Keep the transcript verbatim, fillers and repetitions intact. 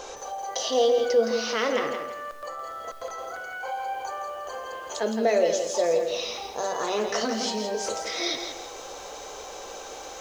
came to Hannah. I'm very sorry. Uh, I am confused.